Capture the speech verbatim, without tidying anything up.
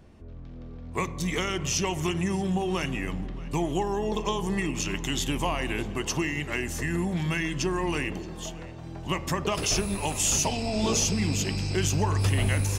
At the edge of the new millennium, the world of music is divided between a few major labels. The production of soulless music is working at